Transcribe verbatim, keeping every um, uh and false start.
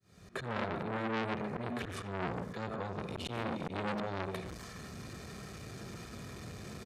Cynnal mewn i'r meicroffon gafodd hi ei nadolig.